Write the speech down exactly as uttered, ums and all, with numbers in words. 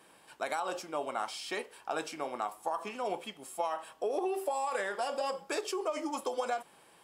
Like, I'll let you know when I shit. I'll let you know when I fart. Because you know when people fart, oh, who farted? That, that bitch, you know you was the one that